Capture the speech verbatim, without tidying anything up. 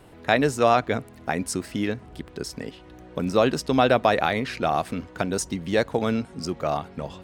Keine Sorge, ein zu viel gibt es nicht. Und solltest du mal dabei einschlafen, kann das die Wirkungen sogar noch